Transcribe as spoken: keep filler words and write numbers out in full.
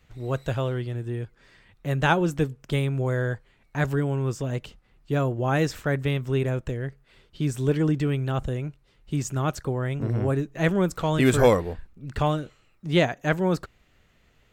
what the hell are we going to do? And that was the game where everyone was like, yo, why is Fred VanVleet out there? He's literally doing nothing. He's not scoring. Mm-hmm. What is, everyone's calling He was for, horrible. Calling, yeah, everyone was